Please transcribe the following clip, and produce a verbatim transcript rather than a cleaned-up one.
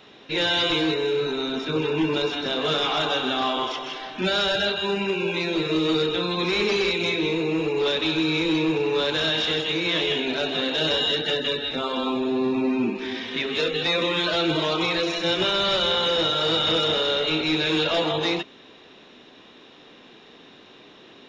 ثم استوى على العرش ما لكم من دونه من ولي ولا شفيع أفلا تتذكرون يدبر الأمر من السماء إلى الأرض